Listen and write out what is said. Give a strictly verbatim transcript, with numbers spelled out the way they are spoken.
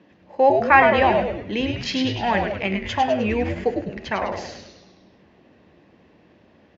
Ho Kah Leong, Lim Chee Onn and Chong You Fook Charles.